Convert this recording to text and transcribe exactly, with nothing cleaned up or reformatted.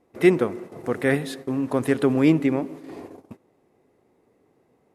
distinto, porque es un concierto muy íntimo,